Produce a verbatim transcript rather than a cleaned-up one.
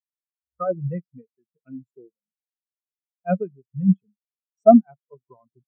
Try the next method to uninstall them. As I just mentioned, some apps are granted